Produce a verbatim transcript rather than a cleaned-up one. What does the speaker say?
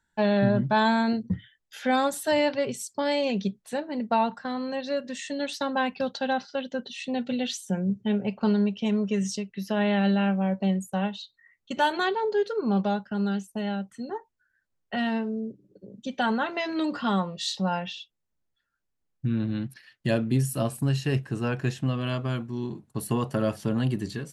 Hı Ee, hı. Ben Fransa'ya ve İspanya'ya gittim. Hani Balkanları düşünürsen belki o tarafları da düşünebilirsin. Hem ekonomik hem gezecek güzel yerler var benzer. Gidenlerden duydun mu Balkanlar seyahatini? Ee, Gidenler memnun kalmışlar. Hı hı. Ya biz aslında şey kız arkadaşımla beraber bu Kosova taraflarına gideceğiz.